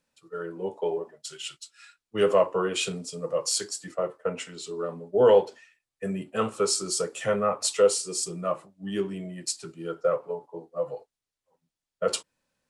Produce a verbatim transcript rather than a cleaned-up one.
to very local organizations. We have operations in about sixty-five countries around the world, and the emphasis, I cannot stress this enough, really needs to be at that local level. That's